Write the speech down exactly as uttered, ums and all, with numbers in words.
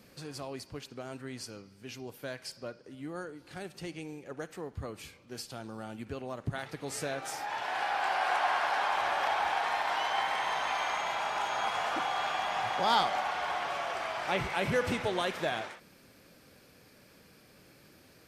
has always pushed the boundaries of visual effects, but you're kind of taking a retro approach this time around. You build a lot of practical sets. Wow. I, I hear people like that.